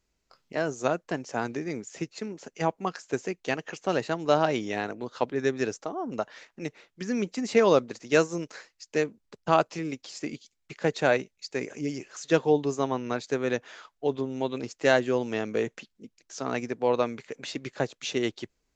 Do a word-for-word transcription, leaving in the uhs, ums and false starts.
Ya zaten sen dediğin gibi seçim yapmak istesek yani kırsal yaşam daha iyi yani. Bunu kabul edebiliriz, tamam da. Hani bizim için şey olabilirdi. Yazın işte tatillik işte iki- birkaç ay işte y- y- sıcak olduğu zamanlar işte böyle odun modun ihtiyacı olmayan böyle piknik sonra gidip oradan bir, bir şey birkaç bir şey ekip